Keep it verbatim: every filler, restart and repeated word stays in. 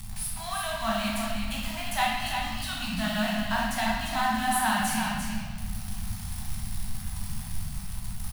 School ও college এখানে চারটি উচ্চ বিদ্যালয় আর চারটি মাদ্রাসা আছে।